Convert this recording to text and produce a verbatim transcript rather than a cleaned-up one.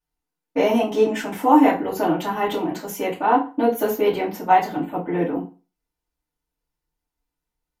Wer hingegen schon vorher bloß an Unterhaltung interessiert war, nutzt das Medium zur weiteren Verblödung.